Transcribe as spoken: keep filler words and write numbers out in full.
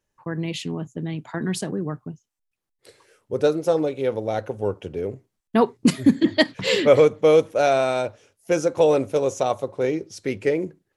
coordination with the many partners that we work with. Well, it doesn't sound like you have a lack of work to do. Nope. both both uh, physical and philosophically speaking.